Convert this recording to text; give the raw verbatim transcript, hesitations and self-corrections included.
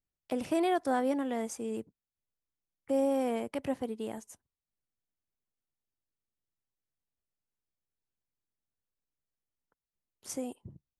El género todavía no lo decidí. ¿Qué, qué preferirías? Sí.